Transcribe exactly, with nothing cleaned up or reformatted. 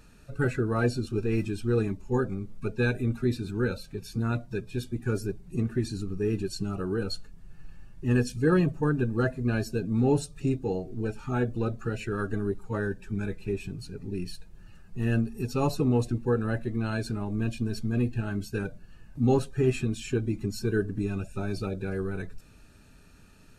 Blood pressure rises with age is really important, but that increases risk. It's not that just because it increases with age, it's not a risk. And it's very important to recognize that most people with high blood pressure are going to require two medications at least. And it's also most important to recognize, and I'll mention this many times, that most patients should be considered to be on a thiazide diuretic.